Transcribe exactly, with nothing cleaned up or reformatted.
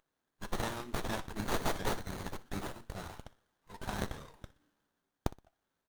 The town's deputy prefect is Itoka Hokkaido.